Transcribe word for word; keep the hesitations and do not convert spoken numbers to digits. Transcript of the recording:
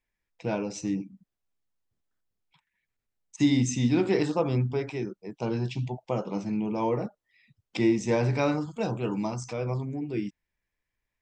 Claro, sí. Sí, sí, yo creo que eso también puede que eh, tal vez eche un poco para atrás en la hora, que se hace cada vez más complejo, claro, más, cada vez más un mundo